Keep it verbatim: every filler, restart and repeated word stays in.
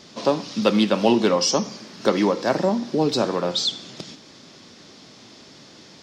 De mida molt grossa que viu a terra o als arbres.